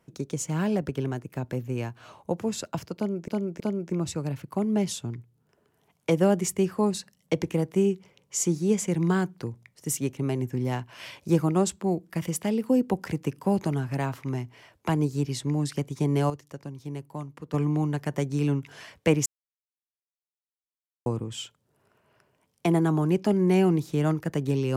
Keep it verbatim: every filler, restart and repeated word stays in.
και, και σε άλλα επαγγελματικά πεδία, όπως αυτό των, των, των δημοσιογραφικών μέσων. Εδώ αντιστοίχως επικρατεί σιγεία σειρμάτου στη συγκεκριμένη δουλειά, γεγονός που καθιστά λίγο υποκριτικό το να γράφουμε πανηγυρισμούς για τη γενναιότητα των γυναικών που τολμούν να καταγγείλουν περιστάσεις. Εν αναμονή των νέων ηχηρών καταγγελιών,